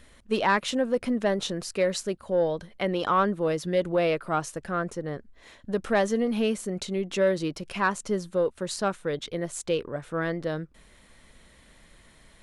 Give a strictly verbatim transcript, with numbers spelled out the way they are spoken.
The action of the convention scarcely cold, and the envoys midway across the continent, the president hastened to New Jersey to cast his vote for suffrage in a state referendum.